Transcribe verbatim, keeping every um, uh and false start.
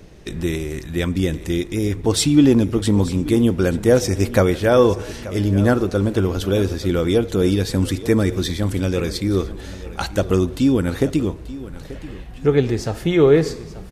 De, de ambiente. ¿Es posible en el próximo quinquenio plantearse, es descabellado, eliminar totalmente los basurales a cielo abierto e ir hacia un sistema de disposición final de residuos hasta productivo, energético? Yo creo que el desafío es